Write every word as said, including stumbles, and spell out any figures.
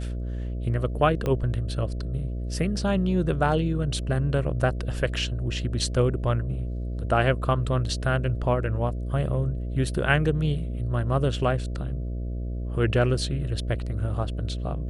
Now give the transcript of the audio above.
He never quite opened himself to me, since I knew the value and splendor of that affection which he bestowed upon me. But I have come to understand and pardon what I own used to anger me in my mother's lifetime, her jealousy respecting her husband's love.